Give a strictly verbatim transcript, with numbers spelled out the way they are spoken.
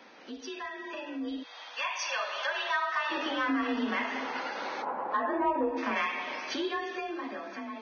いちばん線に八千代緑ヶ丘行きが参ります。危ないですから黄色い線までお下がり